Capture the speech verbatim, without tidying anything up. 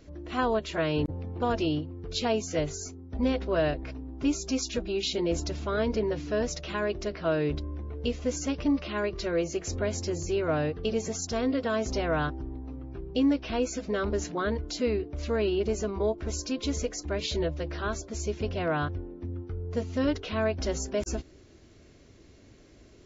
powertrain, body, chassis, network. This distribution is defined in the first character code. If the second character is expressed as zero, it is a standardized error. In the case of numbers one, two, three, it is a more prestigious expression of the car-specific error. The third character specifies